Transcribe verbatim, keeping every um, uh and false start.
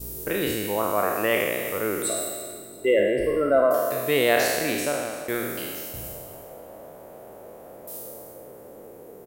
Priset har varit lägre förut. Delvis på grund av att B R:s priser sjunkit.